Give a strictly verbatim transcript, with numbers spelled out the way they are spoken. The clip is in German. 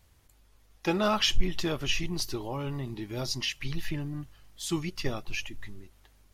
Danach spielte er verschiedenste Rollen in diversen Spielfilmen sowie Theaterstücken mit.